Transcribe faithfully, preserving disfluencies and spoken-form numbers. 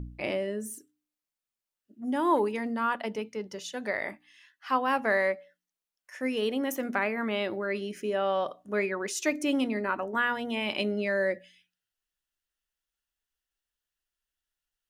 is no, you're not addicted to sugar. However, creating this environment where you feel, where you're restricting and you're not allowing it, and you're